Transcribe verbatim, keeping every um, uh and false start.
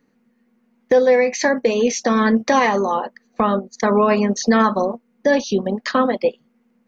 The lyrics are based on dialogue from Saroyan's novel, The Human Comedy.